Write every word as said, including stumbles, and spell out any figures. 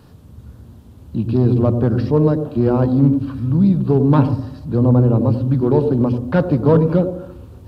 y que es la persona que ha influido más, de una manera más vigorosa y más categórica